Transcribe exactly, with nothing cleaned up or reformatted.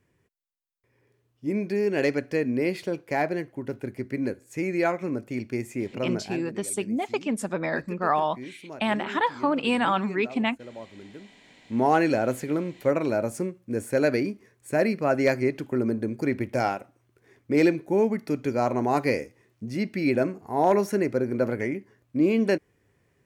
இன்று நடைபெற்ற national cabinet கூட்டத்திற்கு பின்னர் செய்தியாளர்கள் மத்தியில் பேசிய பிரதமர் into the significance of American Girl and how to hone in on reconnect. மாநில அரசுகளும் ஃபெடரல் அரசும் இந்த செலவை சரி பாதியாக ஏற்றுக்கொள்ளும் என்றும் குறிப்பிட்டார். மேலும் கோவிட் தொற்று காரணமாக ஜிபியிடம் ஆலோசனை பெறுகின்றவர்கள் நீண்ட